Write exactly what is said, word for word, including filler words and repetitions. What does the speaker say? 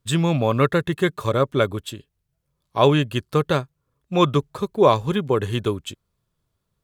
ଆଜି ମୋ' ମନଟା ଟିକେ ଖରାପ ଲାଗୁଚି, ଆଉ ଏ ଗୀତଟା ମୋ' ଦୁଃଖକୁ ଆହୁରି ବଢ଼େଇ ଦଉଚି ।